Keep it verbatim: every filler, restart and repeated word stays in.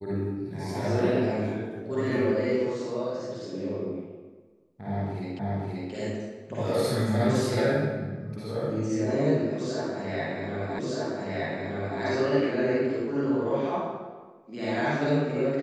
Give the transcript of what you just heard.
حرفيا كل الودائع توصل وقت ستة مليار جنيه. بجد. رقم رحت اصلا من زمان بص يعني وانت صغير. من زمان. بص انا أنا يعني انا انا بص انا أنا يعني انا انا عايز اقول لك ان انا يمكن كل ما بروحها، يعني عارف اللي انا بكلمك